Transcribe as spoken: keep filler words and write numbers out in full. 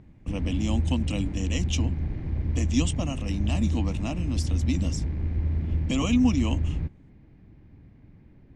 rebelión contra el derecho de Dios para reinar y gobernar en nuestras vidas. Pero Él murió